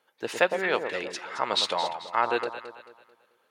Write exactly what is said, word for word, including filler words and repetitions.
The February update, Hammerstorm, added